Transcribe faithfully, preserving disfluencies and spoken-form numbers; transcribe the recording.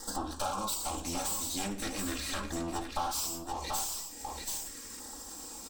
Contados al día siguiente en el Jardín de Paz Oeste.